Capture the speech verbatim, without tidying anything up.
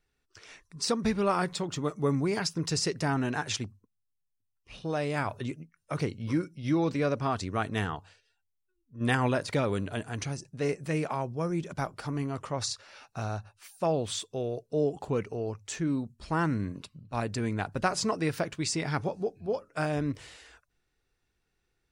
Some people I talk to, when we ask them to sit down and actually play out, you, okay, you, you're the other party right now. Now let's go and, and, and try. They, they are worried about coming across uh, false or awkward or too planned by doing that. But that's not the effect we see it have. What, what, what, um,